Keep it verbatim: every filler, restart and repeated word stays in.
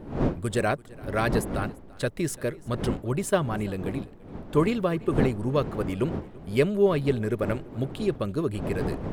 குஜராத், ராஜஸ்தான், சத்தீஸ்கர் மற்றும் ஒடிசா மாநிலங்களில் தொழில் வாய்ப்புகளை உருவாக்குவதிலும் எம்ஓஐஎல் நிறுவனம் முக்கிய பங்கு வகிக்கிறது.